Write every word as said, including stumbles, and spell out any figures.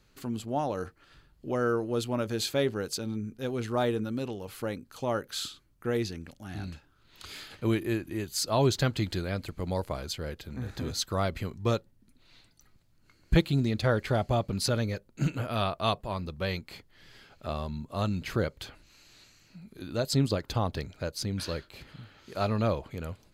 from Waller, where was one of his favorites, and it was right in the middle of Frank Clark's grazing land. Mm. It, it, it's always tempting to anthropomorphize, right, and mm-hmm. to ascribe human, but picking the entire trap up and setting it uh, up on the bank um, untripped, that seems like taunting. That seems like, I don't know, you know.